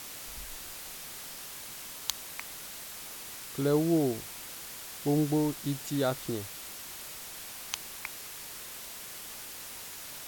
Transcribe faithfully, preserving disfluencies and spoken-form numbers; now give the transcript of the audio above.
Klewo kpongbo iti afiẽ.